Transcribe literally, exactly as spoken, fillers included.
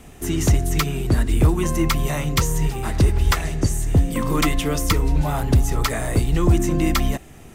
See, see, see, now they always they behind the scene. I they behind the scene. You go they trust your woman with your guy. You know it's in they behind.